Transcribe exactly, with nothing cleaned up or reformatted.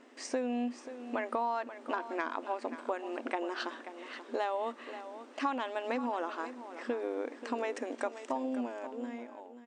ซึ่งมันก็หนักหนาพอสมควรเหมือนกันนะคะแล้วเท่านั้นมันไม่พอหรอคะคือทำไมถึงกับต้องมาไล่ออก